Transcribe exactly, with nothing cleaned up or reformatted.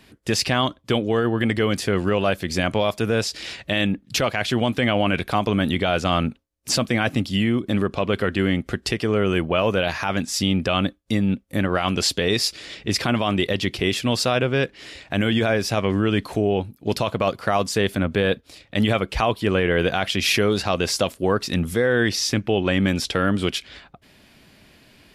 discount. Don't worry, we're going to go into a real life example after this. And Chuck, actually, one thing I wanted to compliment you guys on, something I think you and Republic are doing particularly well that I haven't seen done in and around the space, is kind of on the educational side of it. I know you guys have a really cool, we'll talk about CrowdSafe in a bit, and you have a calculator that actually shows how this stuff works in very simple layman's terms, which